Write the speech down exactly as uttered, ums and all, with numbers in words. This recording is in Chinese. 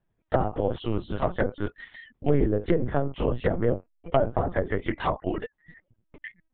大多数是好像是为了健康着想，没有办法才才去跑步的。